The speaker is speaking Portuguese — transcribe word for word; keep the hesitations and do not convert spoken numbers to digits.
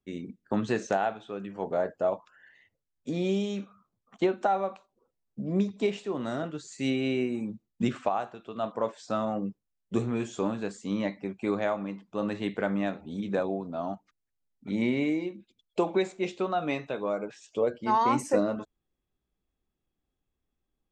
E, como você sabe, eu sou advogado e tal. E eu tava me questionando se de fato eu tô na profissão dos meus sonhos, assim, aquilo que eu realmente planejei para minha vida ou não. E tô com esse questionamento agora. Estou aqui Nossa, pensando.